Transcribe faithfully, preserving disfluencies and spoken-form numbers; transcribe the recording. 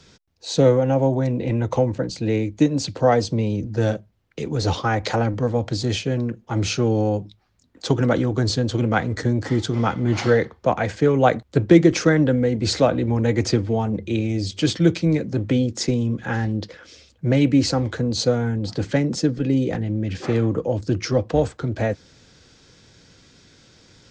So another win in the Conference League. Didn't surprise me that it was a higher caliber of opposition. I'm sure talking about Jorgensen, talking about Nkunku, talking about Mudryk, but I feel like the bigger trend and maybe slightly more negative one is just looking at the B team and maybe some concerns defensively and in midfield of the drop-off compared